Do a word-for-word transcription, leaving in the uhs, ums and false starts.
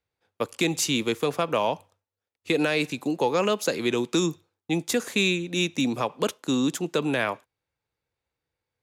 và kiên trì với phương pháp đó. Hiện nay thì cũng có các lớp dạy về đầu tư, nhưng trước khi đi tìm học bất cứ trung tâm nào,